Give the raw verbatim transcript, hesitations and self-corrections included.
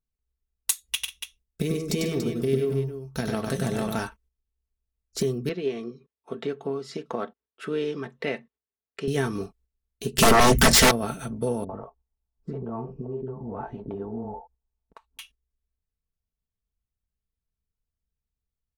Piny tye ka bedo ka lokke aloka. Ceng bino ryeny odiko ci kot cwer matek ki yamo i kine ka cawa aboro ci dong ngido wa i dye wor.